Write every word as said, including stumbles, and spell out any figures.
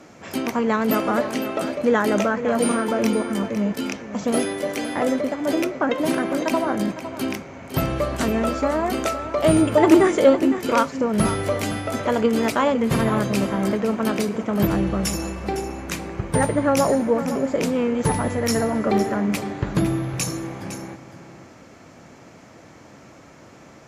So, kailangan dapat nilalabas. Kaya kung mahaba yung buhok natin eh. Kasi, ayaw yung pinakamadaling part ng ating katawan. Ayan siya. Eh, hindi ko na binasa yung instruction. Talagyan muna tayo, din sa kailangan natin na tayo. Dagdagan pa natin dito sa may icon. Malapit na sa maubo. Sabi ko sa inyo, hindi sa kasi ng dalawang gamitan.